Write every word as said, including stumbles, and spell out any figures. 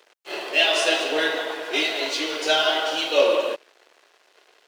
Now set to work. It is your time. Keep over.